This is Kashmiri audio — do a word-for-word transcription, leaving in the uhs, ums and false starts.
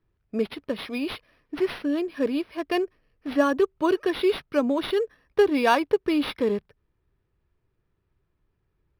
مےٚ چھ تشویش ز سٲنۍ حریف ہیکن زیادٕ پرکشش پروموشن تہٕ رعایتہٕ پیش کٔرتھ۔